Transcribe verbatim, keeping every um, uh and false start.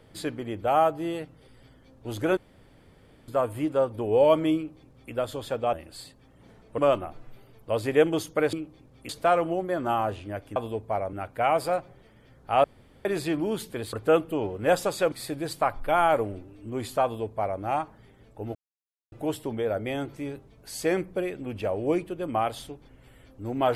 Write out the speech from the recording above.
Sensibilidade, os grandes da vida do homem e da sociedade. Semana, nós iremos prestar uma homenagem aqui do Paraná na casa a mulheres ilustres, portanto, nesta semana que se destacaram no estado do Paraná, como costumeiramente, sempre no dia oito de março, numa